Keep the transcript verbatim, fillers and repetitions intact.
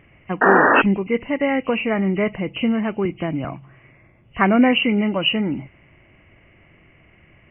하고 중국이 패배할 것이라는 데 배팅을 하고 있다며 단언할 수 있는 것은